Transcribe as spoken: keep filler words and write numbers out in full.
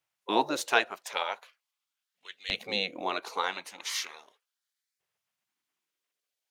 All this type of talk would make me want to climb into a shell.